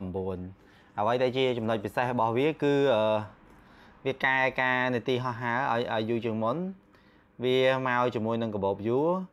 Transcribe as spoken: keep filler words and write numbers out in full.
buồn ở đây đây chia chúng ta bị sai bỏ viết cứ việc ca ca này ti ho há ở ở du trường món vì mau cho môi nâng cái bộ vú